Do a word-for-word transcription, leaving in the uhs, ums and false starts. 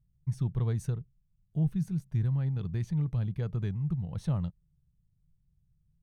Supervisor, ഓഫീസിൽ സ്ഥിരമായി നിർദ്ദേശങ്ങൾ പാലിക്കാത്തത് എന്ത് മോശാണ്.